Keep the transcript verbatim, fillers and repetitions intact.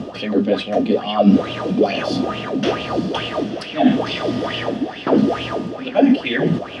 fingerprints won't get on glass. Yeah. Back here,